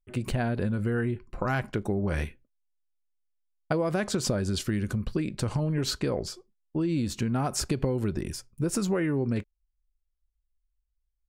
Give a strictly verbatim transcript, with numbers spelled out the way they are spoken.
C A D in a very practical way. I will have exercises for you to complete to hone your skills. Please do not skip over these. This is where you will make